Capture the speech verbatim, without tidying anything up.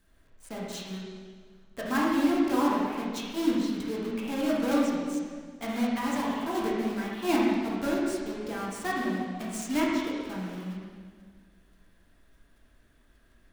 said she, that my dear daughter had changed into a bouquet of roses, and that as I held it in my hand, a bird swooped down suddenly and snatched it from me.